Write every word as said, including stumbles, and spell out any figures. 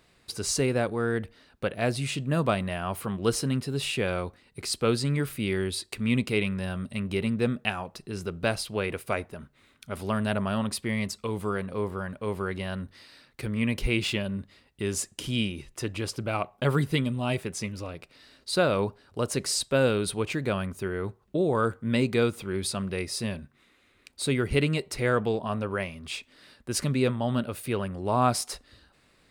to say that word, but as you should know by now from listening to the show, exposing your fears, communicating them, and getting them out is the best way to fight them. I've learned that in my own experience over and over and over again. Communication is key to just about everything in life, it seems like. So let's expose what you're going through or may go through someday soon. So you're hitting it terrible on the range. This can be a moment of feeling lost,